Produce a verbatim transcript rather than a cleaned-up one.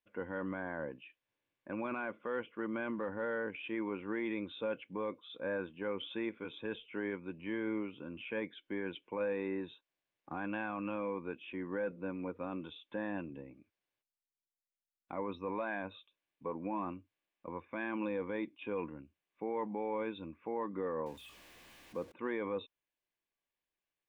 after her marriage. And when I first remember her, she was reading such books as Josephus' History of the Jews and Shakespeare's plays. I now know that she read them with understanding. I was the last, but one, of a family of eight children, four boys and four girls, but three of us